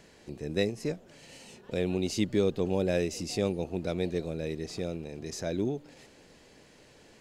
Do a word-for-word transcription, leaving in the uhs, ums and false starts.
Intendencia. El municipio tomó la decisión conjuntamente con la Dirección de Salud